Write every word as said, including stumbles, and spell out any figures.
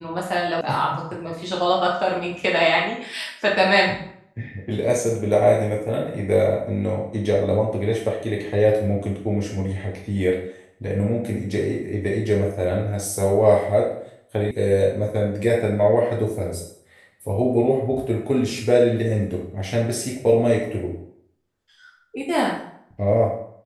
ومثلًا لو أعتقد ما فيش غلط أكتر من كده يعني، فتمام. الأسد بالعادة مثلا إذا إنه إجا على منطقة، ليش بحكي لك حياته ممكن تكون مش مريحة كثير؟ لأنه ممكن إجا، إذا إجا مثلا هسا واحد خلي آه، مثلا تقاتل مع واحد وفاز، فهو بروح بقتل كل الشبال اللي عنده عشان بس يكبر ما يقتلوه. إيه ده! آه.